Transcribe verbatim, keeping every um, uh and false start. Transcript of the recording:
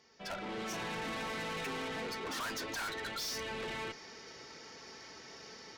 Let's go find some tactics.